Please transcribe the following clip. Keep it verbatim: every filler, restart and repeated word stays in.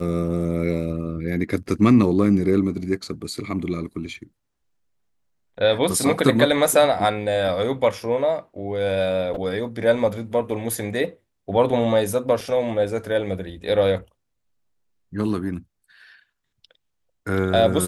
آه يعني كنت اتمنى والله ان ريال مدريد يكسب، بس الحمد لله على كل شيء. آه، بص، بس ممكن اكتر نتكلم ماتش. مثلا عن آه، عيوب برشلونة و... وعيوب ريال مدريد برضو الموسم ده، وبرضو مميزات برشلونة ومميزات ريال مدريد. ايه رأيك؟ يلا بينا. آه، بص، آه